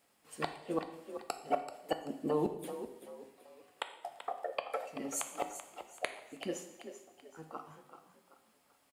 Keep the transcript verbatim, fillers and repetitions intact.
No, yes, because I've got.